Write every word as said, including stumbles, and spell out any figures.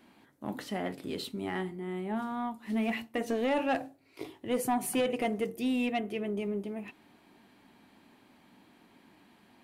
دونك شعلت ليا الشميعه هنايا. هنايا حطيت غير ليسونسيال اللي كندير ديما ديما ديما ديما